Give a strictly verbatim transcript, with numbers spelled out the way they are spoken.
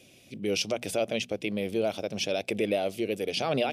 ביושבה כשרת המשפטים העבירה החלטת ממשלה כדי להעביר את זה לשם. אני רק